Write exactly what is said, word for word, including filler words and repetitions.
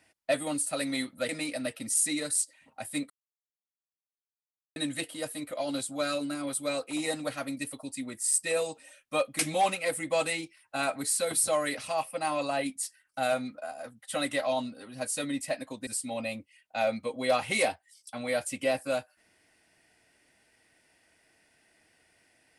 Everyone's telling me they hear me and they can see us. I think Ian and Vicky, I think, are on as well now as well. Ian, we're having difficulty with still. But good morning, everybody. Uh, we're so sorry, half an hour late. Um, uh, trying to get on. We had so many technical things this morning, um, but we are here and we are together.